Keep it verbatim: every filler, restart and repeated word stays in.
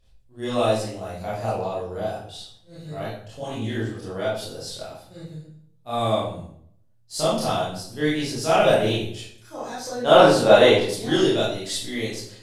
realizing like I've had a lot of reps, mm-hmm. right? twenty years worth of reps of this stuff. Mm-hmm. Um, sometimes, very easy, it's not about age. Oh, absolutely. None of this is about age. It's yeah. really about the experience.